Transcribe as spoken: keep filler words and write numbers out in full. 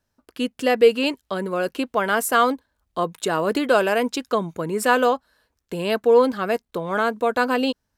कितल्या बेगीन अनवळखीपणासावन अब्जावधी डॉलरांची कंपनी जालो तें पळोवन हांवें तोंडांत बोटां घालीं.